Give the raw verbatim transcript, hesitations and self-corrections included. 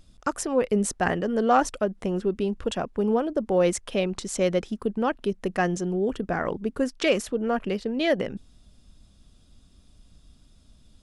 Oxen were inspanned, and the last odd things were being put up when one of the boys came to say that he could not get the guns and water barrel because Jess would not let him near them.